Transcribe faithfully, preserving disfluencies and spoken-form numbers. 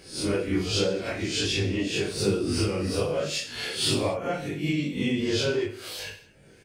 z mediów, że takie przedsięwzięcie chce zrealizować w Suwałkach i, i jeżeli